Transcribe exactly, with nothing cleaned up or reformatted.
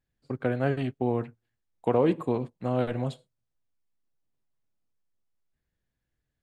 por carenario y por Coroico, no, hermoso.